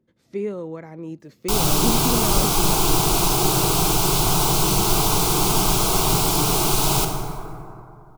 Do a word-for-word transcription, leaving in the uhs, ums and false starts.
feel what I need to feel. You know?